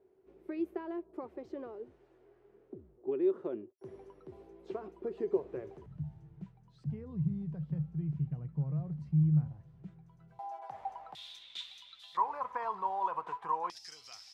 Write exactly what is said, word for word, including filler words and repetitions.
Freestyler proffesiynol. Gwiriwch hwn. Trap y llygoden. Sgil hyd a lledrith i gael y gorau o'r tîm arall. Rolio'r bel nôl efo dy droed gryfa.